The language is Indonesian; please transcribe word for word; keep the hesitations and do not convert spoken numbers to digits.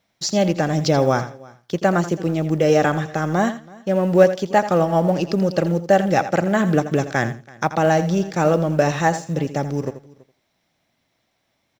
khususnya di tanah Jawa. Kita masih punya budaya ramah tamah yang membuat kita kalau ngomong itu muter-muter nggak pernah belak-belakan, apalagi kalau membahas berita buruk.